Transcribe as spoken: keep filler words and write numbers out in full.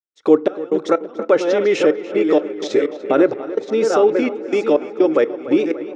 quota પશ્ચિમી શૈલી college છે અને ભારતની સૌથી જૂની કોલેજો પૈકી